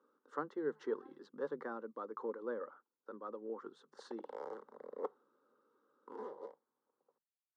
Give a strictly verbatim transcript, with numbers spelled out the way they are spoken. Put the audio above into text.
The frontier of Chile is better guarded by the Cordillera than by the waters of the sea.